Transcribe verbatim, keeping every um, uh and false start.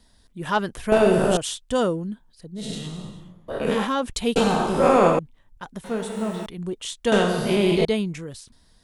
You haven't thrown a stone, said Nicholas, but you have taken a thrown at the first moment in which stone is dangerous.